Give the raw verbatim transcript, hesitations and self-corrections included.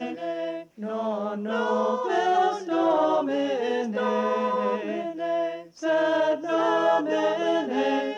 Non nobis Domine, sed nomine